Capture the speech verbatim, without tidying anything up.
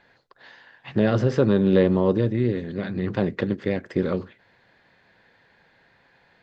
احنا اساسا المواضيع دي لا ننفع نتكلم فيها كتير قوي.